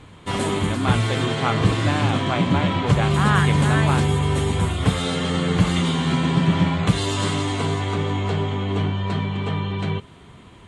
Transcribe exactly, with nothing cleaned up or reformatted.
น้ำมันไปดูความคืบหน้าไฟไหม้โกดังเก็บน้ำมัน